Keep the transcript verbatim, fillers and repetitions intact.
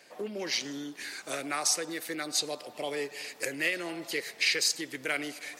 umožní následně financovat opravy nejenom těch šesti vybraných